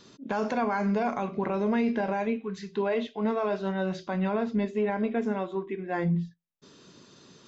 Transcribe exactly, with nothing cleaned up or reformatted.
D'altra banda, el corredor mediterrani constitueix una de les zones espanyoles més dinàmiques en els últims anys.